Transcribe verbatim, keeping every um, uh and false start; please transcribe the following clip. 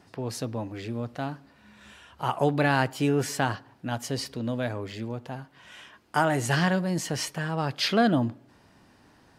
spôsobom života a obrátil sa na cestu nového života, ale zároveň sa stáva členom